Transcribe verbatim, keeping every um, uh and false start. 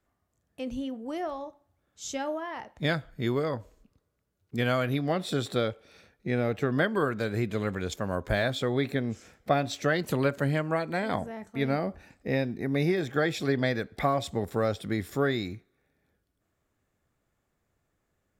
And he will show up. Yeah, he will. You know, and he wants us to, you know, to remember that he delivered us from our past so we can find strength to live for him right now. Exactly. You know, and I mean, he has graciously made it possible for us to be free